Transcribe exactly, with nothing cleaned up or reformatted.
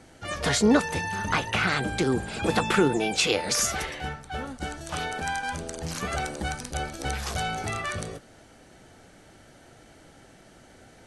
There's nothing I can't do with the pruning shears.